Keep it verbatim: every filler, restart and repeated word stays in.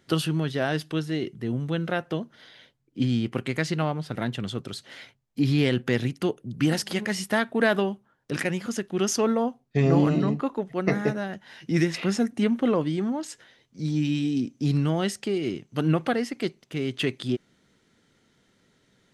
Nosotros fuimos ya después de, de un buen rato y porque casi no vamos al rancho nosotros. Y el perrito, vieras que ya casi estaba curado. El canijo se curó solo, no, Sí. nunca ocupó nada. Y después al tiempo lo vimos y, y no es que, bueno, no parece que, que chequeé